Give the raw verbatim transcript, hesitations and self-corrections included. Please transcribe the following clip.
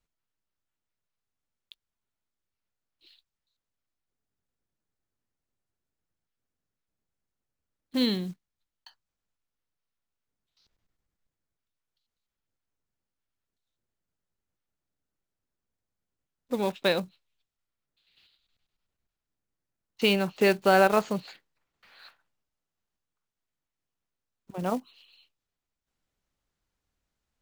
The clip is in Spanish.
Hmm. Como feo. Sí, no, tiene toda la razón. Bueno,